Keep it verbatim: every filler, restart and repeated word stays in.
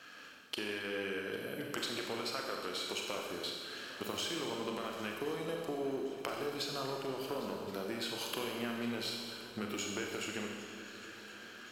Και υπήρξαν και πολλές άκρατες προσπάθειες. Με τον σύλλογο, με τον Παναθηναϊκό, είναι που παλεύεις ένα ολόκληρο χρόνο. Δηλαδή, είσαι οκτώ εννιά μήνες με τους συμπαίκτες σου και με...